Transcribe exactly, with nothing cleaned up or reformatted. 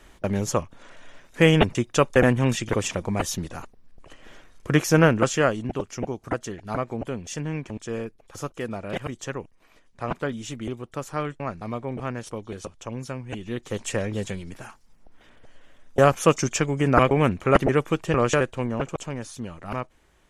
라면서 회의는 직접 대면 형식일 것이라고 말했습니다. 브릭스는 러시아, 인도, 중국, 브라질, 남아공 등 신흥경제 다섯 개 나라의 협의체로 다음 달 이십이일부터 사흘 동안 남아공 요하네스버그에서 정상회의를 개최할 예정입니다. 이에 앞서 주최국인 남아공은 블라디미르 푸틴 러시아 대통령을 초청했으며 라마